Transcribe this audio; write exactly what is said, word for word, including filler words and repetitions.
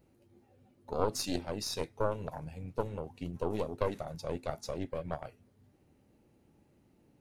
嗰次喺石崗南慶東路見到有雞蛋仔格仔餅賣